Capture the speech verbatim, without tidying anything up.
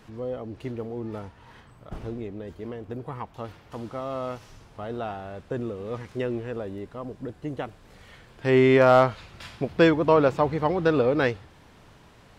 Với ông Kim Jong-un là thử nghiệm này chỉ mang tính khoa học thôi, không có phải là tên lửa hạt nhân hay là gì có mục đích chiến tranh. Thì uh, mục tiêu của tôi là sau khi phóng cái tên lửa này